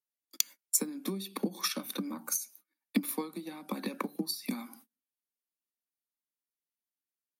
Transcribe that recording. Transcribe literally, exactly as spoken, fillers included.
Seinen Durchbruch schaffte Max im Folgejahr bei der Borussia.